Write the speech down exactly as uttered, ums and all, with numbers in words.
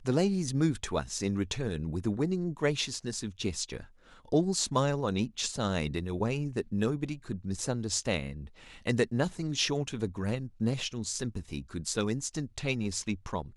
The ladies move to us in return with a winning graciousness of gesture. All smile on each side in a way that nobody could misunderstand, and that nothing short of a grand national sympathy could so instantaneously prompt.